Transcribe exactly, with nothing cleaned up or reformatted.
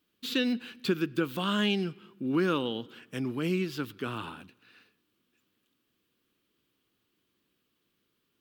Listen to the divine will and ways of God.